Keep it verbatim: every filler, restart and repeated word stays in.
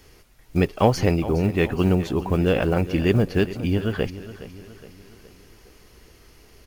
Mit Aushändigung der Gründungsurkunde erlangt die Limited ihre Rechte.